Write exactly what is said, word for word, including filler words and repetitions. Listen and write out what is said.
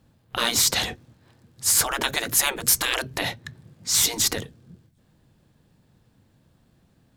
愛してる。それだけで全部伝わるって信じてる。